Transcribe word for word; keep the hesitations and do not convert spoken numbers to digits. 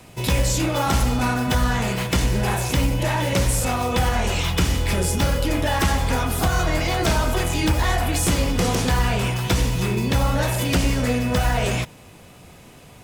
Get you off my mind, and I think that it's alright, 'cause looking back I'm falling in love with you every single night. You know that feeling right.